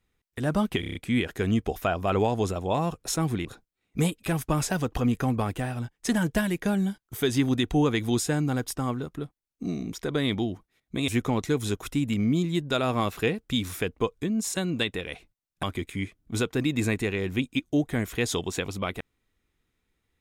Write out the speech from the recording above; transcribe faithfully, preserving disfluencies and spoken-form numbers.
La Banque A E Q est reconnue pour faire valoir vos avoirs sans vous les prendre. Mais quand vous pensez à votre premier compte bancaire, tu sais, dans le temps à l'école, là, vous faisiez vos dépôts avec vos scènes dans la petite enveloppe. Là. Hum, c'était bien beau. Mais ce compte-là vous a coûté des milliers de dollars en frais, puis vous ne faites pas une scène d'intérêt. Banque A E Q, vous obtenez des intérêts élevés et aucun frais sur vos services bancaires.